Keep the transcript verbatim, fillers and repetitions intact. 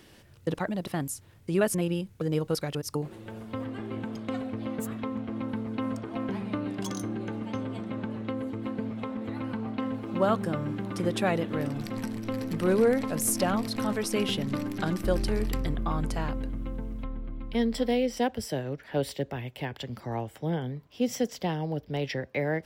The Department of Defense, the U S Navy, or the Naval Postgraduate School. Welcome to the Trident Room, brewer of stout conversation, unfiltered and on tap. In today's episode, hosted by Captain Carl Flynn, he sits down with Major Eric